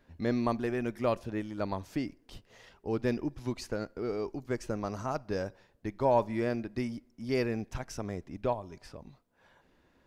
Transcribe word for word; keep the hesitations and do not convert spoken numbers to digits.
Men man blev ändå glad för det lilla man fick. Och den uppvuxen, uppväxten man hade, det gav ju en, det ger en tacksamhet idag liksom.